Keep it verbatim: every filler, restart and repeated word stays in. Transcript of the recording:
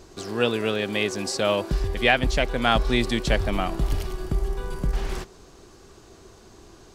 It's really, really amazing. So if you haven't checked them out, please do check them out.